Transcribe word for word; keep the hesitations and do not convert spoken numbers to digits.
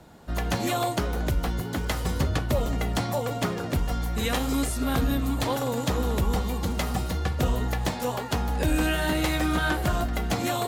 Yalnız mənim o, o, o, ürəyimə